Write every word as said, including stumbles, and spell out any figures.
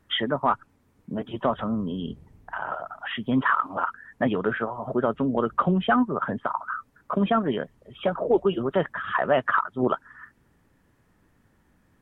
迟的话，那就造成你呃时间长了。那有的时候回到中国的空箱子很少了，空箱子也像货柜有时候在海外卡住了。